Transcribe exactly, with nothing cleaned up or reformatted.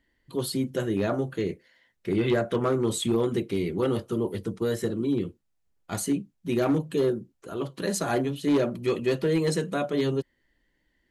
cositas, digamos, que, que ellos ya toman noción de que, bueno, esto, no, esto puede ser mío. Así, digamos que a los tres años, sí, a- yo, yo estoy en esa etapa y es donde